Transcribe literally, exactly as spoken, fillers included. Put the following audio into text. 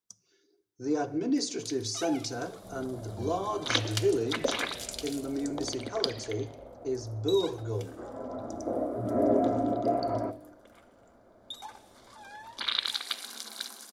The administrative centre and largest village in the municipality is Burgum.